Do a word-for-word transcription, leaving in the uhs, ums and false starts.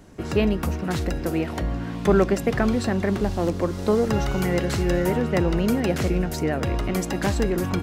higiénicos con aspecto viejo, por lo que este cambio se han reemplazado por todos los comederos y bebederos de aluminio y acero inoxidable. En este caso yo los